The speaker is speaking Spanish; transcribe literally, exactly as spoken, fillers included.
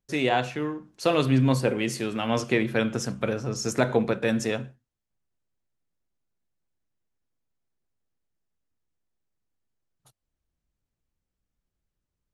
Sí, Azure son los mismos servicios, nada más que diferentes empresas. Es la competencia.